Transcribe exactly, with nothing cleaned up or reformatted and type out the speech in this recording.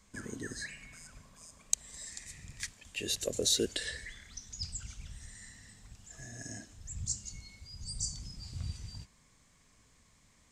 There it is. Just opposite.